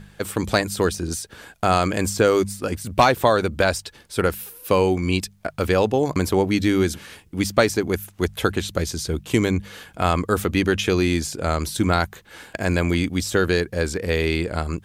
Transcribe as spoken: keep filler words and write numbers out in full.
from plant sources. Um, and so it's like by far the best sort of faux meat available. And so what we do is we spice it with, with Turkish spices, so cumin, um, Urfa Biber chilies, um, sumac, and then we, we serve it as a um,